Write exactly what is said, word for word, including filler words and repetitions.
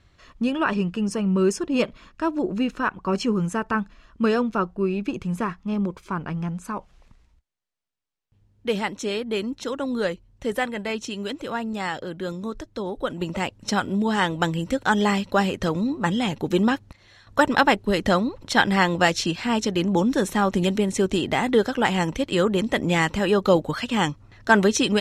Những loại hình kinh doanh mới xuất hiện, các vụ vi phạm có chiều hướng gia tăng. Mời ông và quý vị thính giả nghe một phản ánh ngắn sau. Để hạn chế đến chỗ đông người, thời gian gần đây chị Nguyễn Thị Oanh nhà ở đường Ngô Tất Tố, quận Bình Thạnh chọn mua hàng bằng hình thức online qua hệ thống bán lẻ của Vinmart. Quét mã vạch của hệ thống, chọn hàng và chỉ hai cho đến bốn giờ sau thì nhân viên siêu thị đã đưa các loại hàng thiết yếu đến tận nhà theo yêu cầu của khách hàng. Còn với chị Nguyễn